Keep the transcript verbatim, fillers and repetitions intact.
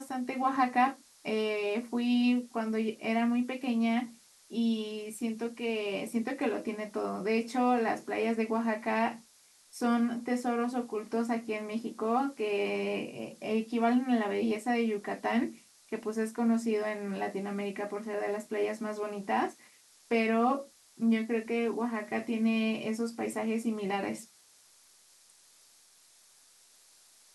bastante Oaxaca. Eh, fui cuando era muy pequeña y siento que, siento que lo tiene todo. De hecho, las playas de Oaxaca son tesoros ocultos aquí en México que equivalen a la belleza de Yucatán, que pues es conocido en Latinoamérica por ser de las playas más bonitas, pero yo creo que Oaxaca tiene esos paisajes similares.